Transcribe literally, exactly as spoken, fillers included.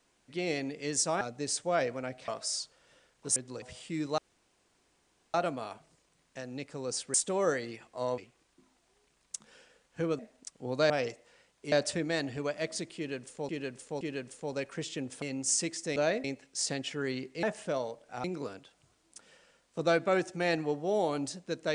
again is I this way when I cross the story of Hugh Latimer and Nicholas Ridley, story of who were well they are two men who were executed for for for their Christian faith in sixteenth century in England. For though both men were warned that they